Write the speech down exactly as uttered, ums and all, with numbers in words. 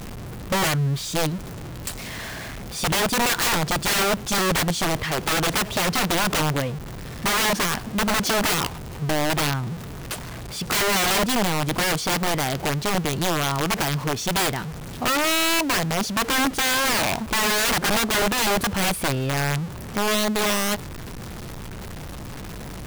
嘛毋是，是咱即摆爱有一招真难受的态度，要甲调整朋友讲话。无讲啥，你要请教，无人。是讲啊，咱这样有一个社会内观众朋友啊，我要甲因回死你人。哦，原来是要讲这哦。对啊，就感觉讲你有做歹势啊。对啊，对啊。